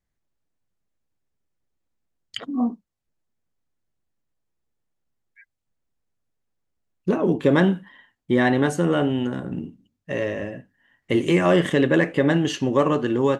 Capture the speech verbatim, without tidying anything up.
آه. لا وكمان يعني مثلا آه ال إيه آي خلي بالك كمان مش مجرد اللي هو